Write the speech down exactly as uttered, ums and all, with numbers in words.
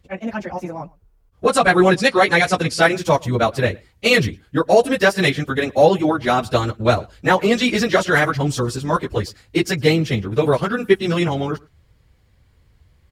in the country all season long. What's up, everyone? It's Nick Wright, and I got something exciting to talk to you about today. Angie, your ultimate destination for getting all your jobs done well. Now, Angie isn't just your average home services marketplace. It's a game changer with over one hundred fifty million homeowners